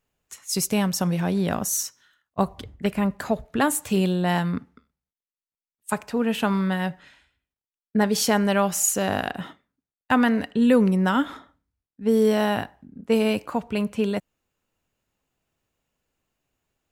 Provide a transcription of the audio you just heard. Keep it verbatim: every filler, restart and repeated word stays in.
system som vi har i oss. Och det kan kopplas till eh, faktorer som eh, när vi känner oss eh, ja, men, lugna. Vi, eh, det är koppling till ett